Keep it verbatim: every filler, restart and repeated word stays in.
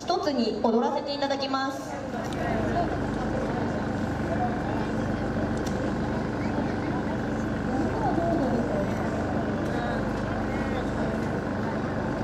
一つに踊らせていただきます。